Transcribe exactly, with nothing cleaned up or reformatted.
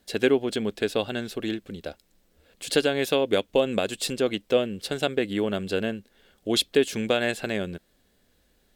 제대로 보지 못해서 하는 소리일 뿐이다. 주차장에서 몇 번 마주친 적 있던 천삼백이 호 남자는 오십 대 중반의 사내였는데